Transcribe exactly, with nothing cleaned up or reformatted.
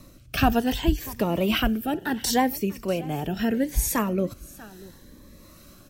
Cafodd y rheithgor ei hanfon adref ddydd Gwener oherwydd salwch.